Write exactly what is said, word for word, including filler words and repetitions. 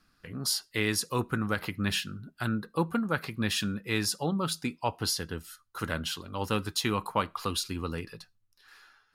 things is open recognition. And open recognition is almost the opposite of credentialing, although the two are quite closely related.